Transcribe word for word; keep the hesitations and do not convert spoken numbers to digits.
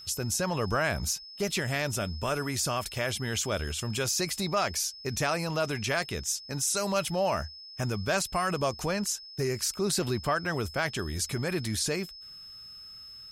than similar brands. Get your hands on buttery soft cashmere sweaters from just sixty bucks, Italian leather jackets, and so much more. And the best part about Quince, they exclusively partner with factories committed to safe,